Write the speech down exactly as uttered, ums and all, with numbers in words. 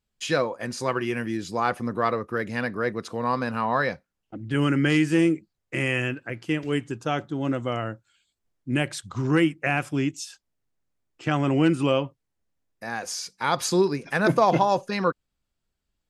show and celebrity interviews live from the Grotto with Greg Hanna. Greg, what's going on, man? How are you? I'm doing amazing, and I can't wait to talk to one of our next great athletes, Kellen Winslow. Yes, absolutely. N F L Hall of Famer